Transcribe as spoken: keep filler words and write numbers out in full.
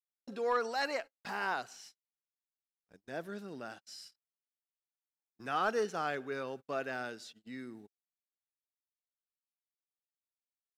the door, let it pass. But nevertheless, not as I will, but as you.